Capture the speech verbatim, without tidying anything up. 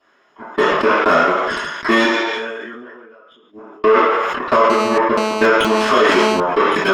Porque eu, na realidade, sou talvez uma quantidade muito feia, uma quantidade